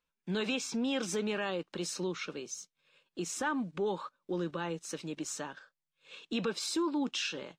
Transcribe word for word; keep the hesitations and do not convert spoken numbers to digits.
Но весь мир замирает, прислушиваясь, и сам Бог улыбается в небесах, ибо все лучшее